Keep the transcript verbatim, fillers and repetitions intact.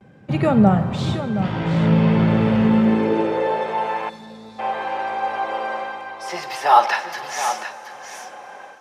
Biri göndermiş. göndermiş. Siz bizi aldattınız.